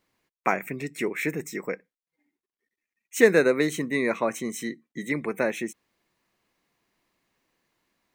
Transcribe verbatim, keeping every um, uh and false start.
百分之九十的机会。现在的微信订阅号信息已经不再是